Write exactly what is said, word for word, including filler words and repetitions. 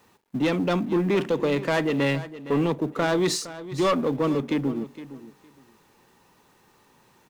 ndiyam ɗam ɓulɗirta ko e kaaƴe ɗe ko nokku kaawis joɗɗo gonɗo Kédougou.